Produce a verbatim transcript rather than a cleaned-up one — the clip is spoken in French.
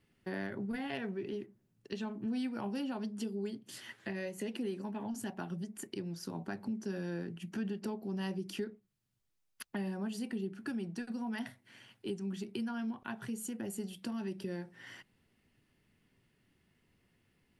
Euh, ouais, oui, j'ai en- oui, oui, en vrai, j'ai envie de dire oui. Euh, c'est vrai que les grands-parents, ça part vite et on se rend pas compte euh, du peu de temps qu'on a avec eux. Euh, moi, je sais que j'ai plus que mes deux grands-mères et donc j'ai énormément apprécié passer du temps avec, euh,